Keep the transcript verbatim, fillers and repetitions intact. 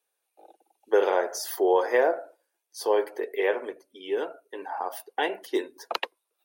Bereits vorher zeugte er mit ihr in Haft ein Kind.